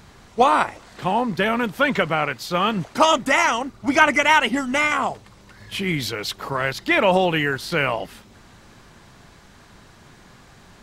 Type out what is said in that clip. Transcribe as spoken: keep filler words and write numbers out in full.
Why? Calm down and think about it, son. Calm down? We gotta get out of here now! Jesus Christ, get a hold of yourself.